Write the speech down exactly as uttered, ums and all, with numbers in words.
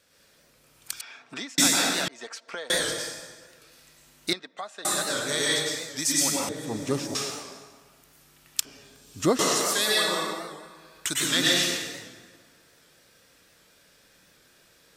This idea is expressed in the passage that I read this morning from Joshua. Joshua's farewell to the nation